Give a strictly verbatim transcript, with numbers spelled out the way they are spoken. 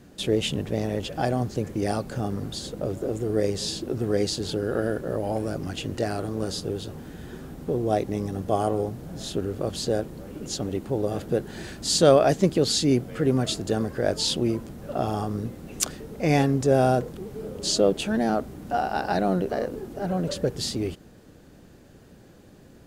Restoration advantage. I don't think the outcomes of, of the race, of the races, are, are, are all that much in doubt, unless there was a, a lightning in a bottle sort of upset somebody pulled off. But so I think you'll see pretty much the Democrats sweep, um, and uh, so turnout. Uh, I don't. I, I don't expect to see a